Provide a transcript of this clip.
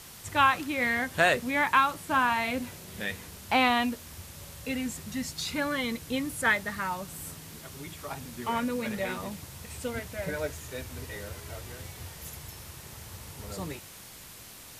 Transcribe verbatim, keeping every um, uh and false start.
Scott here. Hey. We are outside. Hey. And it is just chilling inside the house. We tried to do on it, the window. It's still right there. Can it like sit in the air out here? It's on me.